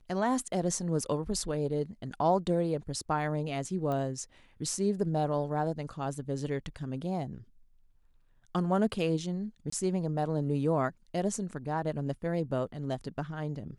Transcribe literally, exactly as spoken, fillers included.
At last Edison was overpersuaded, and all dirty and perspiring as he was, received the medal rather than cause the visitor to come again. On one occasion, receiving a medal in New York, Edison forgot it on the ferry boat and left it behind him.